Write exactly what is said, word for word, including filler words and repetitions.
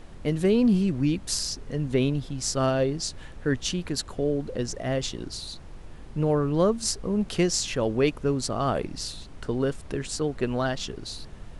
In vain he weeps, in vain he sighs, her cheek is cold as ashes, nor love's own kiss shall wake those eyes to lift their silken lashes.